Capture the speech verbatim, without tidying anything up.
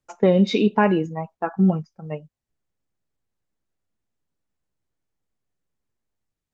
bastante, e Paris, né, que tá com muito também.